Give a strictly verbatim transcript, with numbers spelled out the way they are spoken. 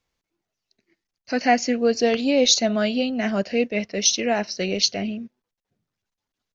تا تاثیرگذاری اجتماعی این نهادهای بهداشتی را افزایش دهیم.